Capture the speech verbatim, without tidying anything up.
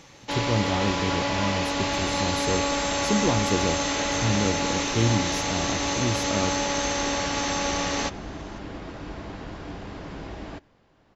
Kidron Valley later on in scripture is also symbolized as a kind of a Hades, uh, a place of